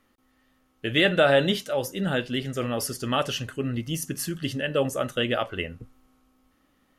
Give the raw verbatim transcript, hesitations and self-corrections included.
Wir werden daher nicht aus inhaltlichen, sondern aus systematischen Gründen die diesbezüglichen Änderungsanträge ablehnen.